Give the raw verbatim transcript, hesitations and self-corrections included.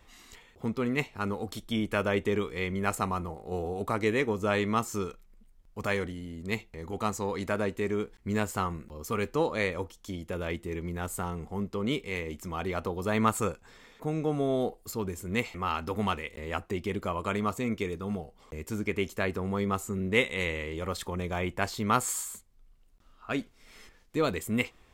本当にね、あの、お聞きいただいている、えー、皆様のおかげでございます。お便りね、ご感想いただいている皆さん、それと、えー、お聞きいただいている皆さん、本当に、えー、いつもありがとうございます。今後もそうですね、まあどこまでやっていけるかわかりませんけれども、えー、続けていきたいと思いますんで、えー、よろしくお願いいたします。はい。ではですね、